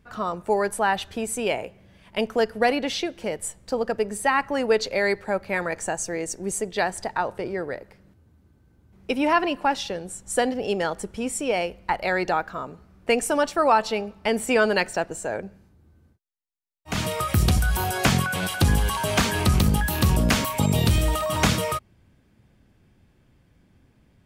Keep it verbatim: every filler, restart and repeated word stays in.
com forward slash PCA and click Ready to Shoot Kits to look up exactly which ARRI Pro camera accessories we suggest to outfit your rig. If you have any questions, send an email to P C A at arri dot com. Thanks so much for watching, and see you on the next episode.